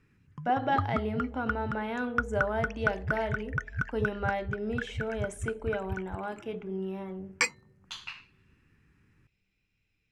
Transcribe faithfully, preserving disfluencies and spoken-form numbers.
Baba alimpa mama yangu zawadi ya gari kwenye maadhimisho ya siku ya wanawake duniani.